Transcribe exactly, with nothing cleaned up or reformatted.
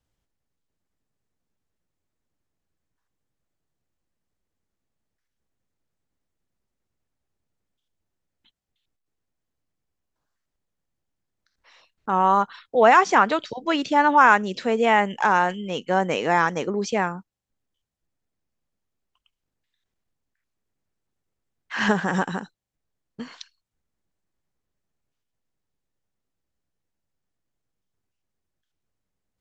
哦，我要想就徒步一天的话，你推荐呃哪个哪个呀？哪个路线啊？